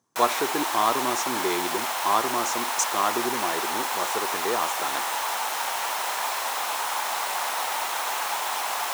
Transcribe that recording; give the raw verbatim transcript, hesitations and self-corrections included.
വർഷത്തിൽ ആറുമാസം ലേയിലും ആറുമാസം സ്കാർഡുവിലുമായിരുന്നു വസറത്തിൻ്റെ ആസ്ഥാനം.